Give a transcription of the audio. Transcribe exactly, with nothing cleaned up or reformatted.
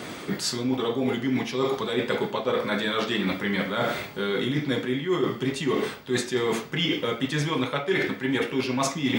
своему дорогому любимому человеку подарить такой подарок на день рождения, например, да, элитное бритье, бритье. То есть при пятизвездных отелях, например, в той же Москве или